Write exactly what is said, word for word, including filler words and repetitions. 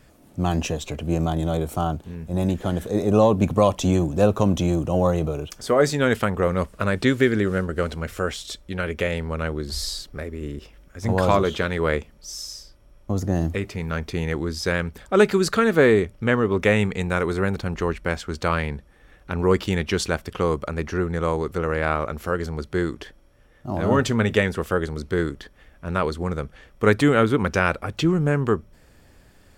Manchester, to be a Man United fan mm. in any kind of, it'll all be brought to you. They'll come to you. Don't worry about it. So I was a United fan growing up, and I do vividly remember going to my first United game when I was maybe I was in was college it? anyway. What was the game? eighteen, nineteen. It was um, I like it was kind of a memorable game in that it was around the time George Best was dying, and Roy Keane had just left the club, and they drew nil all with Villarreal, and Ferguson was booed. Oh, there wow. weren't too many games where Ferguson was booed, and that was one of them. But I do. I was with my dad. I do remember